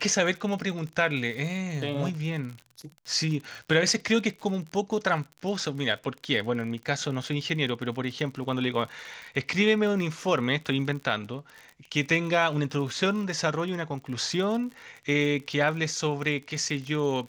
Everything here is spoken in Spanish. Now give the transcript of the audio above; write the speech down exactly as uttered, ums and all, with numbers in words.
que saber cómo preguntarle. Eh, sí. Muy bien. Sí. sí, pero a veces creo que es como un poco tramposo. Mira, ¿por qué? Bueno, en mi caso no soy ingeniero, pero por ejemplo, cuando le digo, escríbeme un informe, estoy inventando, que tenga una introducción, un desarrollo y una conclusión, eh, que hable sobre, qué sé yo,